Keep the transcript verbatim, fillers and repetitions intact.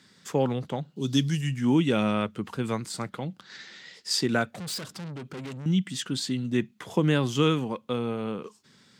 fort longtemps. Au début du duo, il y a à peu près vingt-cinq ans. C'est la concertante de Paganini, puisque c'est une des premières œuvres euh,